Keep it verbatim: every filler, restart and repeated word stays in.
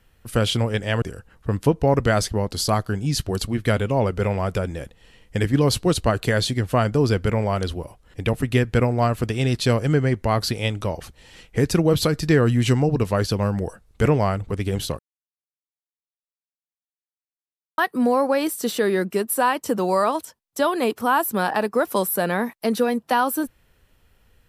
professional and amateur. From football to basketball to soccer and esports, we've got it all at bet online dot net. And if you love sports podcasts, you can find those at BetOnline as well. And don't forget BetOnline for the N H L, M M A, boxing, and golf. Head to the website today or use your mobile device to learn more. BetOnline, where the game starts. Want more ways to show your good side to the world? Donate plasma at a Grifols Center and join thousands.